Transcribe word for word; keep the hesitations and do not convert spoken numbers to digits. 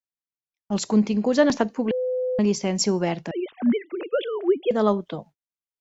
Els continguts han estat publicats amb una llicència oberta i estan disponibles al wiki de l'autor.